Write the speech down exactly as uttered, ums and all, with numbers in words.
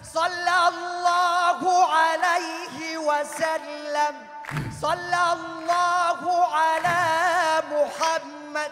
صلى الله عليه وسلم صلى الله على محمد